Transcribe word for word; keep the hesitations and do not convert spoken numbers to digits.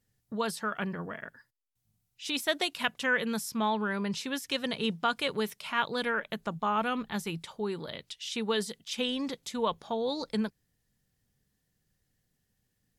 was her underwear. She said they kept her in the small room and she was given a bucket with cat litter at the bottom as a toilet. She was chained to a pole in the